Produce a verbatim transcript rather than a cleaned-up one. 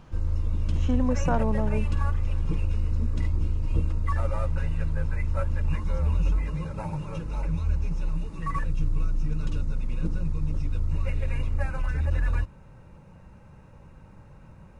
Фильмы с Ароновой.